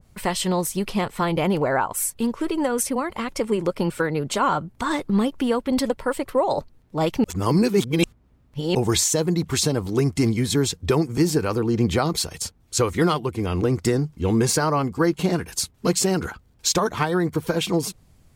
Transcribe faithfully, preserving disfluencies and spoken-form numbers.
Professionals you can't find anywhere else, including those who aren't actively looking for a new job, but might be open to the perfect role, like me. Over seventy percent of LinkedIn users don't visit other leading job sites. So if you're not looking on LinkedIn, you'll miss out on great candidates, like Sandra. Start hiring professionals